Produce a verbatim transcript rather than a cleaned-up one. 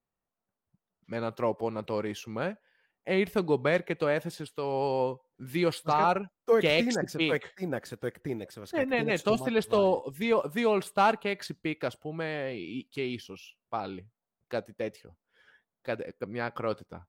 με έναν τρόπο να το ορίσουμε. Ε, ήρθε ο Γκομπέρ και το έθεσε στο δύο star το και έξι pick. Το εκτείναξε, το εκτείναξε βασικά. Ναι, ναι, ναι, το έστειλε στο δύο all star και έξι pick, ας πούμε, και ίσως πάλι κάτι τέτοιο. Μια ακρότητα.